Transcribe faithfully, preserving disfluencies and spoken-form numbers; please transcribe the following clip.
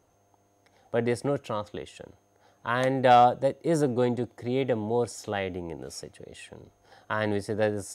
but there is no translation, and uh, that is going to create a more sliding in the situation, and we say that is